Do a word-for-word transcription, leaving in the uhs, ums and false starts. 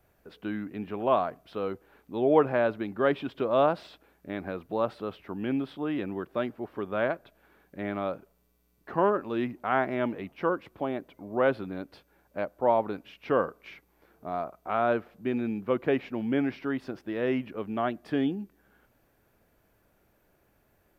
It's due in July. So the Lord has been gracious to us and has blessed us tremendously, and we're thankful for that. And uh, currently, I am a church plant resident at Providence Church. Uh, I've been in vocational ministry since the age of nineteen.